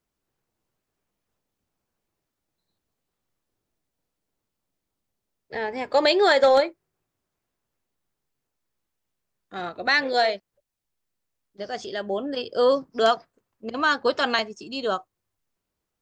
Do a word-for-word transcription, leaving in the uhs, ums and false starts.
À, thế à? Có mấy người rồi? Ờ, có ba người. Nếu cả chị là bốn thì ừ được. Nếu mà cuối tuần này thì chị đi được.